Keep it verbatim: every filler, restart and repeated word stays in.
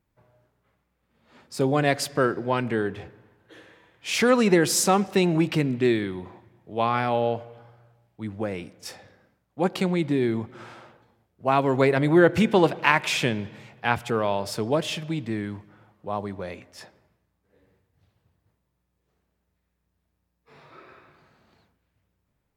So one expert wondered, surely there's something we can do while we wait. What can we do while we're waiting? I mean, we're a people of action after all, so what should we do while we wait?